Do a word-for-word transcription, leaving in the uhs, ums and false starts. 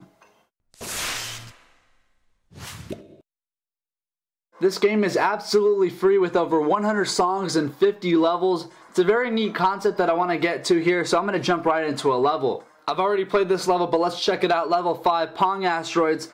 This game is absolutely free with over one hundred songs and fifty levels. It's a very neat concept that I want to get to here, so I'm going to jump right into a level. I've already played this level, but let's check it out. Level five, Pong Asteroids.